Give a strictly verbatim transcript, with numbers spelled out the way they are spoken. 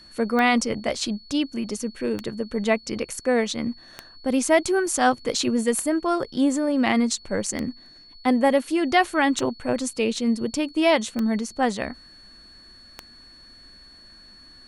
for granted that she deeply disapproved of the projected excursion, but he said to himself that she was a simple, easily managed person, and that a few deferential protestations would take the edge from her displeasure.